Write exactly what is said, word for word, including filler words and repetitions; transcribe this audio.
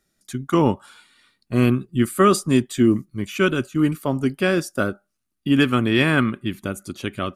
to go. And you first need to make sure that you inform the guest that eleven a.m., if that's the checkout